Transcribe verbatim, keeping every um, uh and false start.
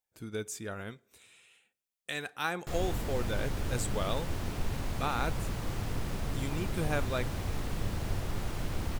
to that C R M. And I'm all for that as well, but you need to have like